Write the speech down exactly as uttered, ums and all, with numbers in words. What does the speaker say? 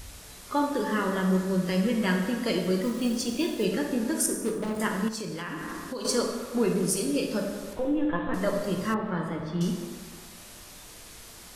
Con tự hào là một nguồn tài nguyên đáng tin cậy với thông tin chi tiết về các tin tức sự kiện đa dạng như triển lãm, hội chợ, buổi biểu diễn nghệ thuật cũng như các hoạt động thể thao và giải trí.